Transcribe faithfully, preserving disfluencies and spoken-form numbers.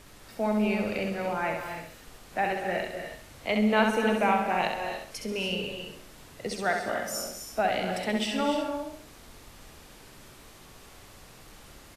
form you in your life. That is it. And nothing about that, to me, is reckless. But intentional,